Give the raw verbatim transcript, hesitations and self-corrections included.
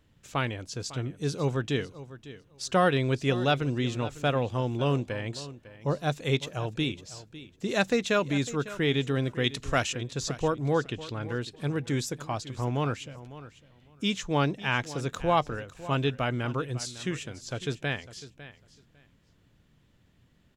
finance system is overdue, starting with the eleven regional federal home loan banks, or F H L Bs. The F H L Bs were created during the Great Depression to support mortgage lenders and reduce the cost of home ownership. Each one acts as a cooperative funded by member institutions such as banks.